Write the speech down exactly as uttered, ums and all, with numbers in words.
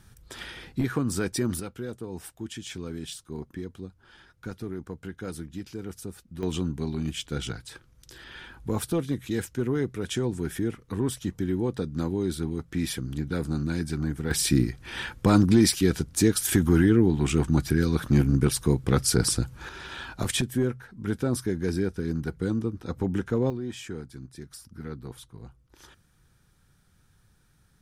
Их он затем запрятывал в куче человеческого пепла, который по приказу гитлеровцев должен был уничтожать. Во вторник я впервые прочел в эфир русский перевод одного из его писем, недавно найденный в России. По-английски этот текст фигурировал уже в материалах Нюрнбергского процесса. А в четверг британская газета «Индепендент» опубликовала еще один текст Городовского.